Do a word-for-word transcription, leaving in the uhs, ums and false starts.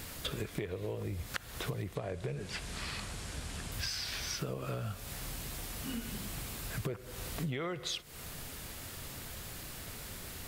So they feel only twenty-five minutes. So, uh, but yurts,